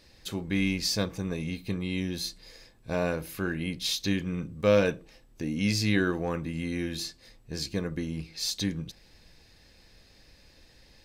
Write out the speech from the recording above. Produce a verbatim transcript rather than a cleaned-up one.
This will be something that you can use uh, for each student, but the easier one to use is going to be students.